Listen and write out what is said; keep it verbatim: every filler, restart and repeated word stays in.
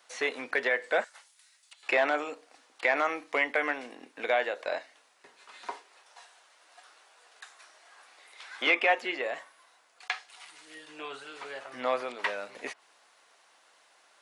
से inkjet canal Canon printer में लगाया जाता है। ये क्या चीज है? नोजल वगैरह नोजल वगैरह